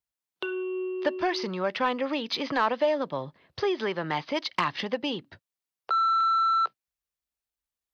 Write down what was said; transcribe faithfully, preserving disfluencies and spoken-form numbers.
The person you are trying to reach is not available. Please leave a message after the beep.